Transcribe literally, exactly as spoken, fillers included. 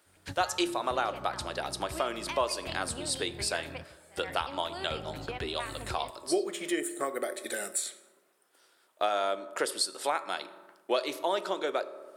That's if I'm allowed it back to my dad's. My phone is buzzing as we speak, saying that that might no longer be on the cards. What would you do if you can't go back to your dad's? Um, Christmas at the flat, mate. Well, if I can't go back...